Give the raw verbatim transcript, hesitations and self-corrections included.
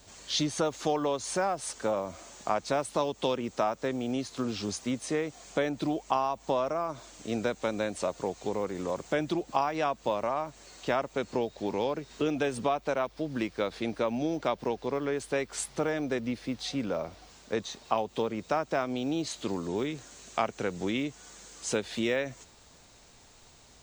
și să folosească această autoritate, Ministrul Justiției, pentru a apăra independența procurorilor, pentru a-i apăra chiar pe procurori în dezbaterea publică, fiindcă munca procurorilor este extrem de dificilă. Deci autoritatea ministrului ar trebui să fie